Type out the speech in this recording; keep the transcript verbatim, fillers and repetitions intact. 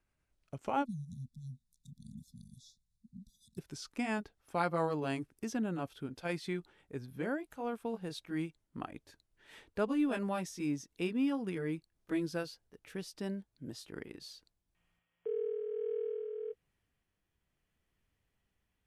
A five-hour opera could be in a flash. If the scant five-hour length isn't enough to entice you, its very colorful history might. W N Y C's Amy O'Leary brings us the Tristan Mysteries.